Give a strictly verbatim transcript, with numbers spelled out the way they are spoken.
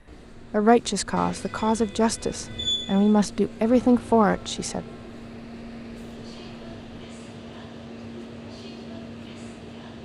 "A righteous cause, the cause of justice, and we must do everything for it," she said.